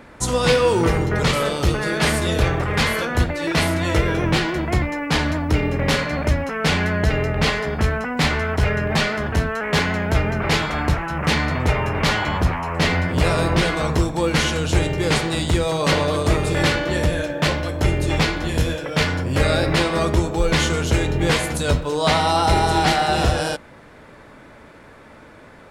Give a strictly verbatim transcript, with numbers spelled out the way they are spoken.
Тепла.